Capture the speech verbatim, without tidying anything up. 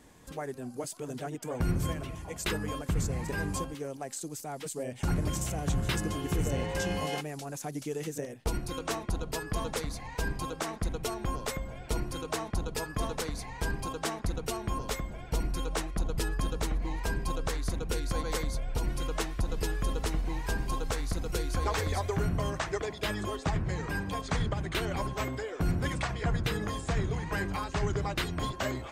It's whiter than what's spilling down your throat. The phantom, exterior like frizzes, the interior like suicide wrist red. I can exercise you, it's gonna be your fizz head. Cheat on your man, man, that's how you get a his head. Bump to the bump, to the bump, to the bass. Bump to the bump, to the bump. Bump to the bump, to the bump, to the bass. Bump to the bump, to the bump. Bump to the boot, to the boot, to the boot, boot. To the bass, to the bass, bass. Bump to the boot, to the boot, to the boot, boot. To the bass, to the bass, bass. Now baby, I'm the ripper, your baby daddy's worst nightmare. Catch me by the glare, I'll be right there. Niggas copy everything we say. Louis frames, eyes lower than my D P A.